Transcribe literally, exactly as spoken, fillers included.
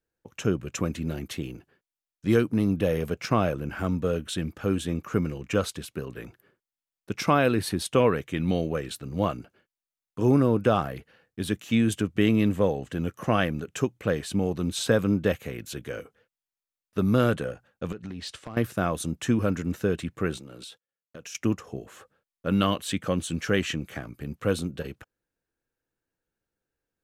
October twenty nineteen, the opening day of a trial in Hamburg's imposing criminal justice building. The trial is historic in more ways than one. Bruno Dai is accused of being involved in a crime that took place more than seven decades ago. The murder of at least five thousand two hundred thirty prisoners at Stutthof, a Nazi concentration camp in present-day